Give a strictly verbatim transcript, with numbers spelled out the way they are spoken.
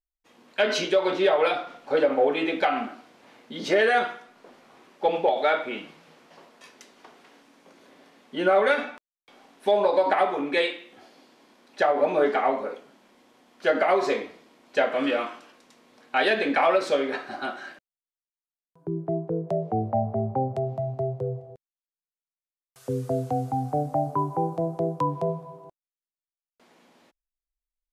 一切咗佢之後咧，佢就冇呢啲根，而且咧咁薄嘅一片。然後咧放落個攪拌機，就咁去攪佢，就攪成就咁樣。啊，一定攪得碎嘅。